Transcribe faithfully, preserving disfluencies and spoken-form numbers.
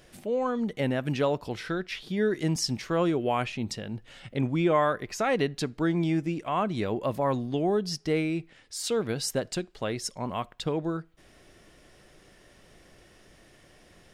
formed an evangelical church here in Centralia, Washington, and we are excited to bring you the audio of our Lord's Day service that took place on October